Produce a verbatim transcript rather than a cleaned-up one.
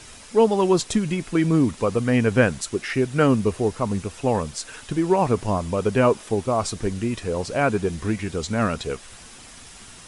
Romola was too deeply moved by the main events, which she had known before coming to Florence, to be wrought upon by the doubtful, gossiping details added in Brigida's narrative.